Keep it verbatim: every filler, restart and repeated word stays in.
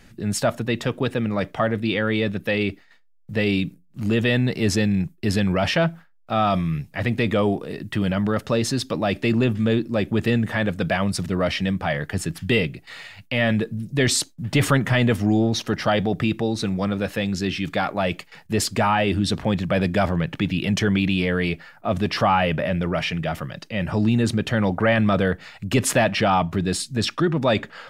and stuff that they took with them, and like part of the area that they they live in is in is in Russia. Um, I think they go to a number of places, but like they live mo- like within kind of the bounds of the Russian Empire because it's big. And there's different kind of rules for tribal peoples. And one of the things is you've got like this guy who's appointed by the government to be the intermediary of the tribe and the Russian government. And Helena's maternal grandmother gets that job for this, this group of like